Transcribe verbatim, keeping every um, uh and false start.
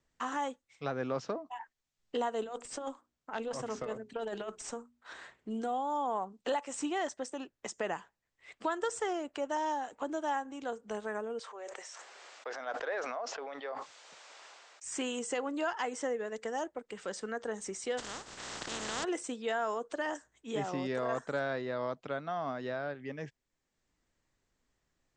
Ay, ¿La del oso? la del Otso. Algo se rompió Oxo. dentro del Otso. No, la que sigue después del... Espera. ¿Cuándo se queda... ¿Cuándo da Andy los de regalo los juguetes? Pues en la tres, ¿no? Según yo. Sí, según yo, ahí se debió de quedar porque fue una transición, ¿no? Y no, le siguió a otra y Y a siguió otra. otra y a otra. No, ya viene